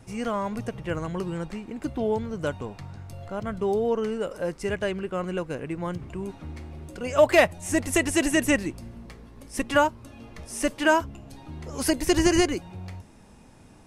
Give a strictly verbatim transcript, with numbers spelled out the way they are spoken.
ഈ റാമ്പിൽ തട്ടിയിട്ടാണ് നമ്മൾ വീണത് എനിക്ക് തോന്നുന്നത് ഇതാട്ടോ. കാരണം ഡോറ് ചില ടൈമിൽ കാണുന്നില്ല. Okay ready one two three. Okay set set set set set സെറ്റിടാ സെറ്റിടാ set set set set